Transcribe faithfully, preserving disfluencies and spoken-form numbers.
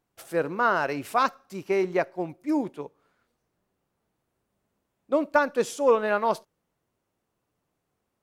affermare i fatti che egli ha compiuto, non tanto e solo nella nostra